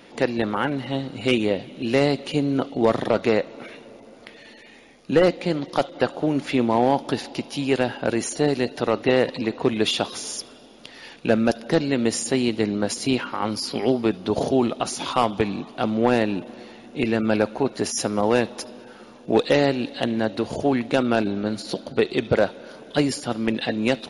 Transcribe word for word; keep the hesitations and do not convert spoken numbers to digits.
اتكلم عنها هي لكن والرجاء. لكن قد تكون في مواقف كتيرة رسالة رجاء لكل شخص. لما اتكلم السيد المسيح عن صعوبة دخول أصحاب الأموال إلى ملكوت السماوات، وقال أن دخول جمل من ثقب إبرة أيسر من أن يدخل